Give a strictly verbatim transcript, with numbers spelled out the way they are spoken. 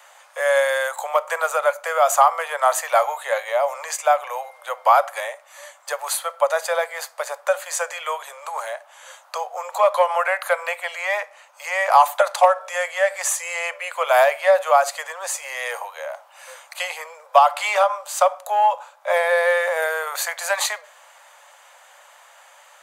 को मद्देनज़र रखते हुए आसाम में जो एन आर सी लागू किया गया, उन्नीस लाख लोग जब बात गए, जब उसमें पता चला कि पचहत्तर फीसदी लोग हिंदू हैं, तो उनको अकोमोडेट करने के लिए ये आफ्टर थॉट दिया गया कि सी ए बी को लाया गया, जो आज के दिन में सी ए ए हो गया, कि बाकी हम सबको सिटीजनशिप